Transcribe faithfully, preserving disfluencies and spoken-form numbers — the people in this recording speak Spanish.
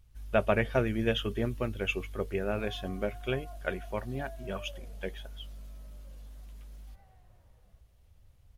La pareja divide su tiempo entre sus propiedades en Berkeley, California y Austin, Texas.